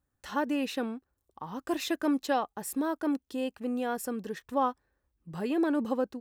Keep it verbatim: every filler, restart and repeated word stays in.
स्थादेशं आकर्षकं च अस्माकं केक् विन्यासं दृष्ट्वा भयम् अनुभवतु।